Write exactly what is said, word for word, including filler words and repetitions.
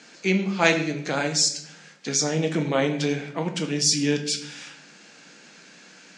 im Heiligen Geist, der seine Gemeinde autorisiert,